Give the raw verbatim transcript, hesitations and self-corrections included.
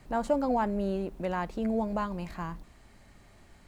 แล้วช่วงกลางวันมีเวลาที่ง่วงบ้างไหมคะ